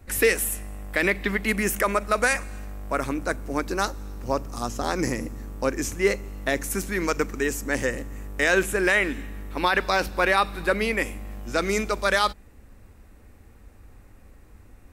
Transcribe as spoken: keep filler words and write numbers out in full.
Access, connectivity भी इसका मतलब है, और हम तक पहुंचना बहुत आसान है, और इसलिए एक्सेस भी मध्य प्रदेश में है। एल से लैंड, हमारे पास पर्याप्त जमीन है, जमीन तो पर्याप्त